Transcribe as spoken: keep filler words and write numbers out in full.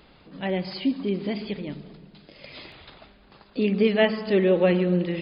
à la suite des Assyriens. Ils dévastent le royaume de